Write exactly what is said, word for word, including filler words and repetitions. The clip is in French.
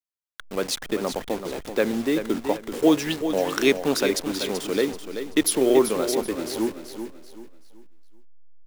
On va discuter de l'importance de la vitamine D que le corps produit en réponse à l'exposition au soleil et de son rôle dans la santé des os.